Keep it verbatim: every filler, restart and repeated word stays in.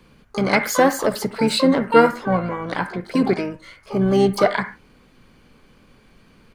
An excess of secretion of growth hormone after puberty can lead to